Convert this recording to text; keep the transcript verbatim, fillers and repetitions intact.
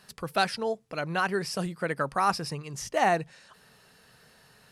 It's professional, but I'm not here to sell you credit card processing. Instead,